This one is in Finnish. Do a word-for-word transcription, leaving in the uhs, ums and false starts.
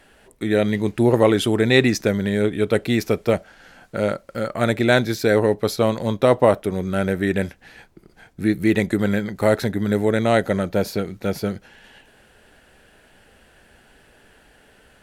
ja niin kuin turvallisuuden edistäminen, jota kiistatta ainakin läntisessä Euroopassa on, on tapahtunut näiden viiden, viisikymmentä kahdeksankymmentä vuoden aikana tässä, tässä